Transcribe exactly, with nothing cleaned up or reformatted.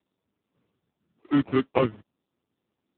Úgyhogy az